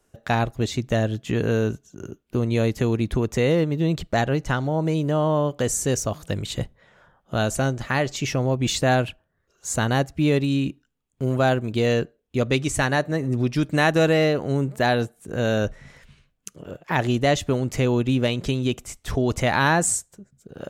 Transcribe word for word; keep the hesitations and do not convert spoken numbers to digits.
غرق بشید در دنیای تئوری توطئه، میدونید که برای تمام اینا قصه ساخته میشه و اصلا هر چی شما بیشتر سند بیاری اونور میگه، یا بگی سند وجود نداره، اون در عقیدش به اون تئوری و اینکه این یک توطئه است